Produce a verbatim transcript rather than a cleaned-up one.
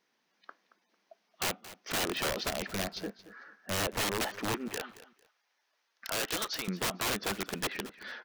I'm fairly sure that's how you pronounce it. Uh, they're a left winger. Uh, doesn't seem that bad in terms of condition.